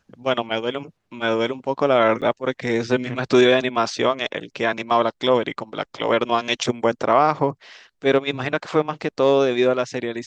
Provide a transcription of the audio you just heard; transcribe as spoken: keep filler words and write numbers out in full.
Bueno, me duele un, me duele un poco la verdad porque es el mismo estudio de animación e- el que anima Black Clover y con Black Clover no han hecho un buen trabajo, pero me imagino que fue más que todo debido a la serialización